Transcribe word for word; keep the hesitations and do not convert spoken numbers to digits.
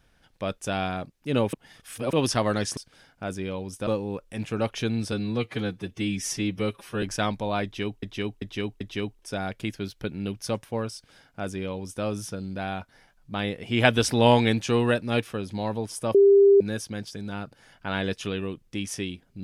But, uh, you know, we always have our nice, as he always does, little introductions. And looking at the D C book, for example, I joked, joked, joked, joked. Uh, Keith was putting notes up for us, as he always does. And uh, my he had this long intro written out for his Marvel stuff, and this mentioning that. And I literally wrote D C.